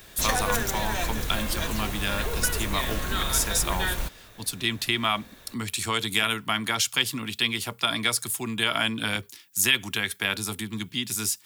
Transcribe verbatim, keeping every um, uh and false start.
Faseranbau kommt eigentlich auch immer wieder das Thema Open Access auf. Und zu dem Thema möchte ich heute gerne mit meinem Gast sprechen. Und ich denke, ich habe da einen Gast gefunden, der ein äh, sehr guter Experte ist auf diesem Gebiet. Es ist